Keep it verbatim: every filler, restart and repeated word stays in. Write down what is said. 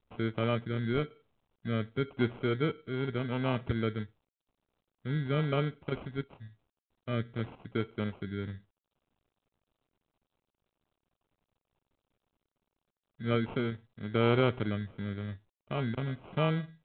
e, falan filan diye muhabbet gösterdi. Oradan onu hatırladım. O yüzden ben taksit evet, taksit etmeni seviyorum. Ya işte değeri hatırlamışsın o zaman. Tamam ben sen